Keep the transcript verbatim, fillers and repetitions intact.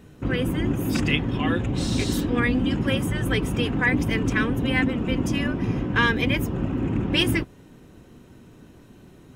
Places. State parks. Exploring new places like state parks and towns we haven't been to. Um, and it's basically